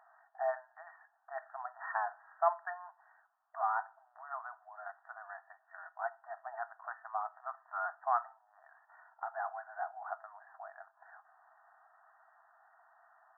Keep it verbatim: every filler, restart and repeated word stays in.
and this definitely has something, but will it work for the rest of Europe? I definitely have a question mark for the first time in years about whether that will happen with Sweden.